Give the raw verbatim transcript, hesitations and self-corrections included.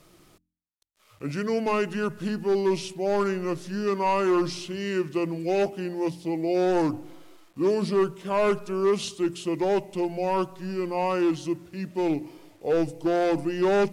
And you know, my dear people, this morning, if you and I are saved and walking with the Lord, those are characteristics that ought to mark you and I as the people of God. We ought